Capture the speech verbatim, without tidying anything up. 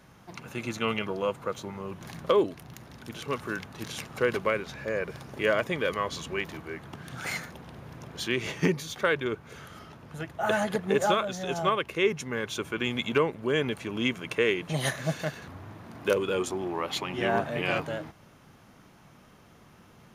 I think he's going into love pretzel mode. Oh, he just went for, he just tried to bite his head. Yeah, I think that mouse is way too big. See, he just tried to. He's like, ah, get me it's not, it's, it's not a cage match, Safidi. You don't win if you leave the cage. that, that was a little wrestling. Yeah, humor. I yeah. got that.